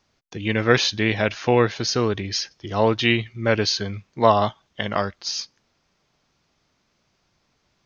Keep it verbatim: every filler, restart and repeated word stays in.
The university had four faculties: theology, medicine, law, and arts.